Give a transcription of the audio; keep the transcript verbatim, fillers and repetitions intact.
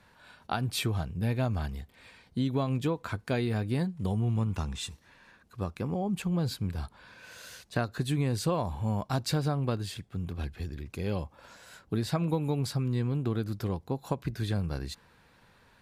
안치환, 내가 만일. 이광조, 가까이 하기엔 너무 먼 당신. 그 밖에 뭐 엄청 많습니다. 자, 그 중에서 어, 아차상 받으실 분도 발표해 드릴게요. 우리 삼공공삼 님은 노래도 들었고 커피 두 잔 받으실.